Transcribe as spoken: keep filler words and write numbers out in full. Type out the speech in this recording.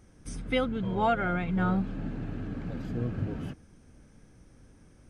It's filled with water right now.